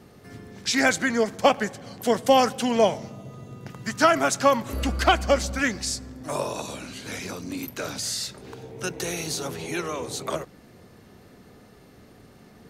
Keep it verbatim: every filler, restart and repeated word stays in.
She has been your puppet for far too long. The time has come to cut her strings. Oh, Leonidas. The days of heroes are